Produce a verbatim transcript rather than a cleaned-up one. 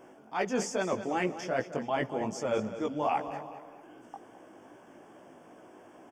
I just sent a blank check to Michael and said, good luck.